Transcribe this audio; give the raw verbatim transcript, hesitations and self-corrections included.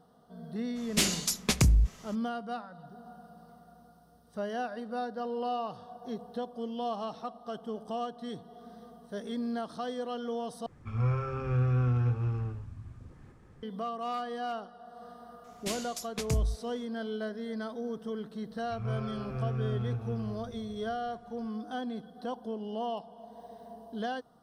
الدين. أما بعد، فيا عباد الله، اتقوا الله حق تقاته، فإن خير الوصايا البرايا، ولقد وصينا الذين أوتوا الكتاب من قبلكم وإياكم أن اتقوا الله لا